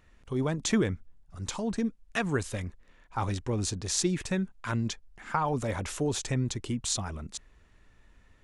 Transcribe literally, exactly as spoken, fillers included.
So he went to him and told him everything, how his brothers had deceived him and how they had forced him to keep silent.